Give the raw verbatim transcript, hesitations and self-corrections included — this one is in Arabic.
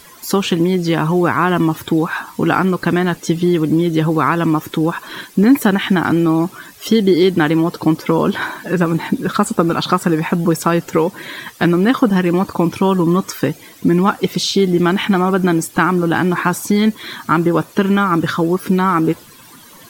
السوشيال ميديا هو عالم مفتوح، ولأنه كمان التي في والميديا هو عالم مفتوح، ننسى نحن أنه في بإيدنا ريموت كنترول، إذا من خاصة من الأشخاص اللي بيحبوا يسيطروا، أنه بناخد هالريموت كنترول وبنطفي، بنوقف الشيء اللي ما نحن ما بدنا نستعمله لأنه حاسين عم بيوترنا، عم بيخوفنا، عم بي